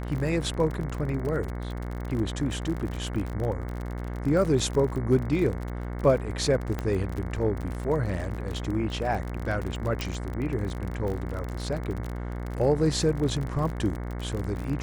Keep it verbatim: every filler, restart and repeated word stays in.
He may have spoken twenty words. He was too stupid to speak more. The others spoke a good deal, but except that they had been told beforehand as to each act about as much as the reader has been told about the second, all they said was impromptu, so that each